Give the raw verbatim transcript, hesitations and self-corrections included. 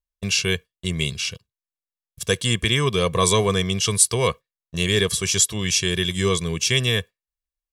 меньше и меньше. В такие периоды образованное меньшинство, не веря в существующее религиозное учение,